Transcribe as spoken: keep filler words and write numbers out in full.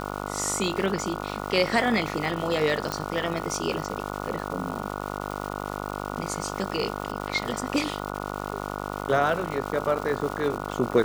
Sí, creo que sí. Que dejaron el final muy abierto, o sea, claramente sigue la serie. Pero es como... necesito que, que, que ya la saquen. Claro, y es que aparte de eso que supue